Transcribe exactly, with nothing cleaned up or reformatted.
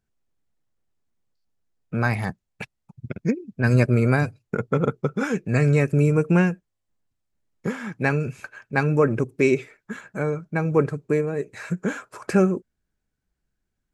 ไม่ฮะนางอยากมีมากนางอยากมีมากๆนางนางบ่นทุกปีเออนางบ่นทุกปีว่าพวกเธอ